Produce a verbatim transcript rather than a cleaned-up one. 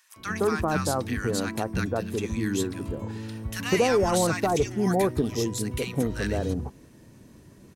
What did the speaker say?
thirty-five thousand parents I conducted a few years ago. Today I want to cite a few more conclusions that came from that inquiry.